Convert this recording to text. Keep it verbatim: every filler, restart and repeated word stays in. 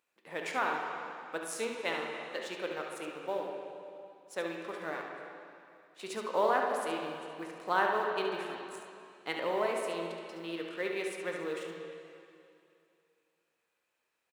Her tried, but soon found that she could not see the ball, so we put her out. She took all our proceedings with pliable indifference, and always seemed to need a previous resolution